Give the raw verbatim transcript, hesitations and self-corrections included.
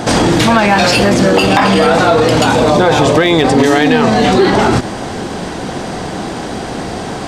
Oh my gosh, it is really yummy. No, she's bringing it to me right now.